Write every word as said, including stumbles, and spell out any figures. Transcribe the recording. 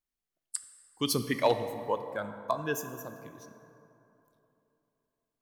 Kurz und Pick auch noch vom Board gegangen. Dann wäre es interessant gewesen.